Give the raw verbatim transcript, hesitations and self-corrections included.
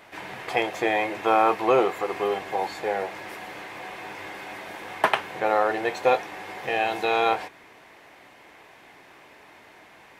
painting the blue for the blue impulse here. Got it already mixed up, and uh,